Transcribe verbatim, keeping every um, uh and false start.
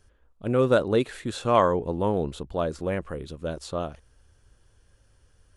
I know that Lake Fusaro alone supplies lampreys of that size.